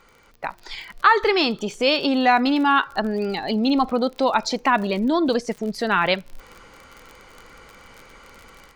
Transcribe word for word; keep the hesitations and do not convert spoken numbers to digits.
Altrimenti, se il, minima, um, il minimo prodotto accettabile non dovesse funzionare,